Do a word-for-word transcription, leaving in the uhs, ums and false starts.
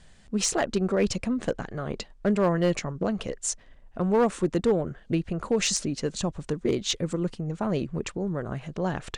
We slept in greater comfort that night, under our inertron blankets, and were off with the dawn, leaping cautiously to the top of the ridge overlooking the valley which Wilma and I had left.